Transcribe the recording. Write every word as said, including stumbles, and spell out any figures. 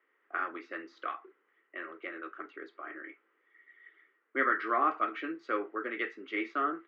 uh, we send stop. And again, it'll come through as binary. We have our draw function, so we're going to get some JSON